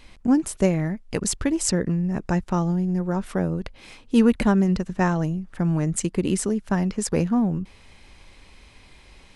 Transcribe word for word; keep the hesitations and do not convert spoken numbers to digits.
Once there, it was pretty certain that by following the rough road, he would come into the valley, from whence he could easily find his way home.